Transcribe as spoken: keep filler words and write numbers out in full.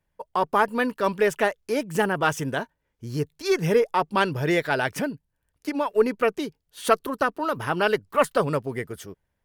Apartment कम्प्लेक्सका एकजना बासिन्दा यति धेरै अपमान भरिएका लाग्छन् कि म उनीप्रति शत्रुतापूर्ण भावनाले ग्रस्त हुन पुगेको छु।